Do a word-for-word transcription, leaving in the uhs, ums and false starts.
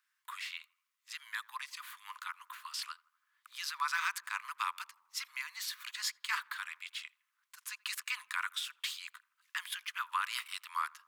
खुशी जे मे कोर ये फोन करनुक फैसला ये वजाहत करने बाबत जे मेनिस फ्रिजस क्या खराबी छ तो कित कन करक सु ठीक अम सुन मे वारिया एतमाद।